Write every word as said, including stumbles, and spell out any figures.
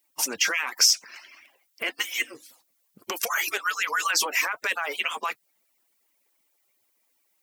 in the tracks. And then before I even really realized what happened, I, you know, I'm like,